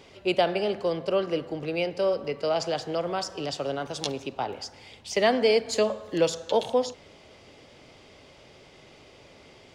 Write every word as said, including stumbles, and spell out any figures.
y también el control del cumplimiento de todas las normas y las ordenanzas municipales. Serán, de hecho, los ojos